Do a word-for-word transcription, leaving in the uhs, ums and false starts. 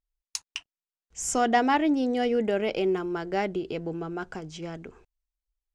Soda mar nyinyo yudore e nam Magadi e boma ma Kajiado.